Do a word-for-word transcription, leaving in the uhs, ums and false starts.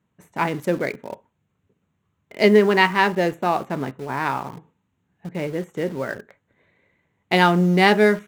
I am so grateful. And then when I have those thoughts, I'm like, "Wow, okay, this did work." And I'll never